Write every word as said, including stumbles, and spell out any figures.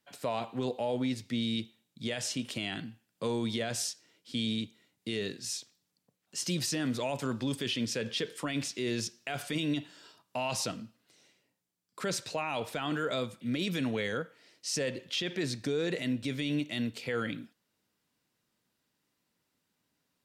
thought will always be, yes, he can. Oh, yes, he is. Steve Sims, author of Bluefishing, said Chip Franks is effing awesome. Chris Plow, founder of Mavenware, said Chip is good and giving and caring.